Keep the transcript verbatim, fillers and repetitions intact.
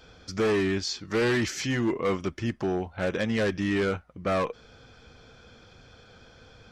those days, very few of the people had any idea about